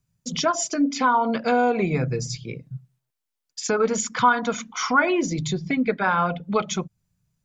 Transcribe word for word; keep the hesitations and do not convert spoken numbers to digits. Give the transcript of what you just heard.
just in town earlier this year. So it is kind of crazy to think about what took